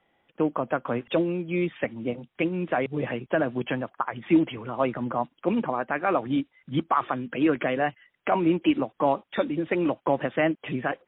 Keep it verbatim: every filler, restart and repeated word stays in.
都覺得佢終於承認經濟會係真係會進入大蕭條啦，可以咁講。咁同埋大家留意，以百分比去計呢，今年跌六個，出年升六個 percent， 其實